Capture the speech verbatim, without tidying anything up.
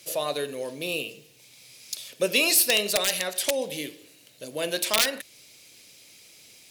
Father nor me. But these things I have told you, that when the time